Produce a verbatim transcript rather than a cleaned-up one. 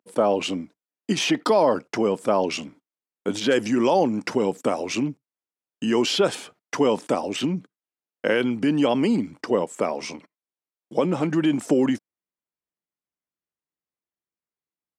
thousand. Issachar, twelve thousand. Zebulun, twelve thousand. Yosef, twelve thousand. And Benjamin, twelve thousand. One hundred forty